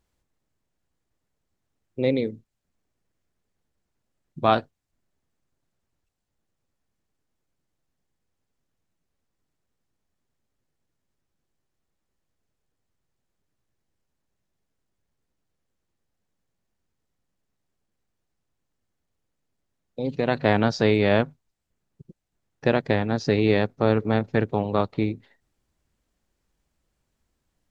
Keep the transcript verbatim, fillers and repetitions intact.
नहीं नहीं, बात। नहीं, तेरा कहना सही है। तेरा कहना सही है, पर मैं फिर कहूँगा कि